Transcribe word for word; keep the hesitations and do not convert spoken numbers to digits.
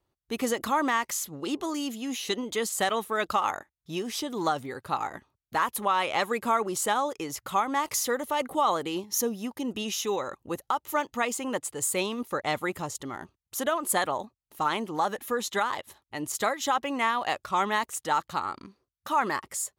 Because at CarMax, we believe you shouldn't just settle for a car. You should love your car. That's why every car we sell is CarMax certified quality, so you can be sure with upfront pricing that's the same for every customer. So don't settle. Find love at first drive and start shopping now at CarMax dot com. CarMax,